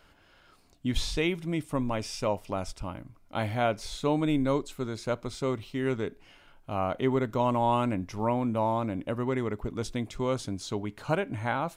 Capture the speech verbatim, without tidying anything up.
You saved me from myself last time. I had so many notes for this episode here that uh, it would have gone on and droned on and everybody would have quit listening to us. And so we cut it in half